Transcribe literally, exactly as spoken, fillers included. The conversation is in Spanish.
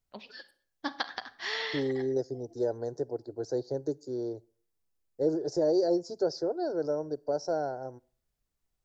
Sí, definitivamente, porque pues hay gente que, eh, o sea, hay, hay situaciones, ¿verdad? Donde pasa